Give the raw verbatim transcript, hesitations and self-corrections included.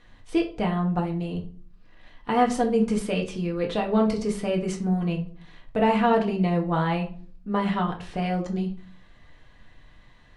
Sit down by me. I have something to say to you which I wanted to say this morning, but I hardly know why. My heart failed me.